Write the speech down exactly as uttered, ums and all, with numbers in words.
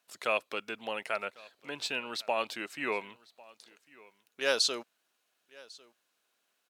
the cuff, but did want to kind of mention and respond to a few of them. Yeah, so, yeah, so